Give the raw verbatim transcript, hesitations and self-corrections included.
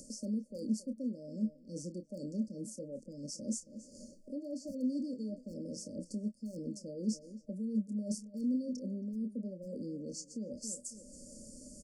some acquaintance with the law as a defendant on civil process, and I shall immediately apply myself to the commentaries of one of the most eminent and remarkable of our English jurists.